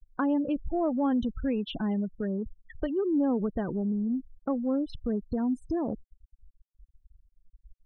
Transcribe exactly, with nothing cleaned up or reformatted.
I am a poor one to preach, I am afraid, but you know what that will mean, a worse breakdown still.